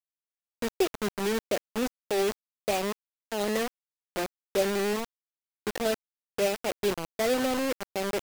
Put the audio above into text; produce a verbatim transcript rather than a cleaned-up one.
knew that this old bank owner was genuine because there had been very many offended